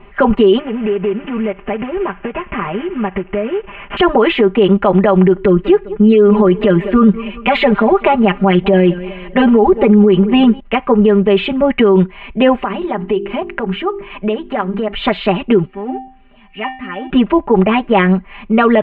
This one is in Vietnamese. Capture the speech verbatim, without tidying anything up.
Không chỉ những địa điểm du lịch phải đối mặt với rác thải mà thực tế, sau mỗi sự kiện cộng đồng được tổ chức như hội chợ xuân, các sân khấu ca nhạc ngoài trời, đội ngũ tình nguyện viên, các công nhân vệ sinh môi trường đều phải làm việc hết công suất để dọn dẹp sạch sẽ đường phố. Rác thải thì vô cùng đa dạng, nào là